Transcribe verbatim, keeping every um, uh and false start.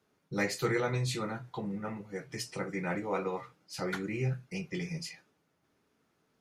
La historia la menciona como una mujer de extraordinario valor, sabiduría e inteligencia.